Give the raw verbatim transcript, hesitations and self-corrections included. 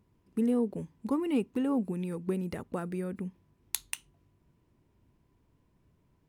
Ìpínlẹ̀ Ògùn. Gómìnà ìpínlẹ̀ Ògùn ni Ọ̀gbẹ́ni Dàpọ̀ Abíọ́dún.